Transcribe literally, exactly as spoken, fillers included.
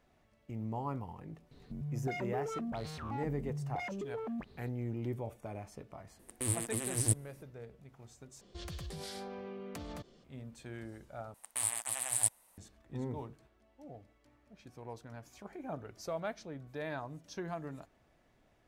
in my mind, is that the asset base never gets touched, yep. and you live off that asset base. I think there's a method there, Nicholas, that's into um, is, is mm. good. Oh, I actually thought I was going to have three hundred. So I'm actually down two hundred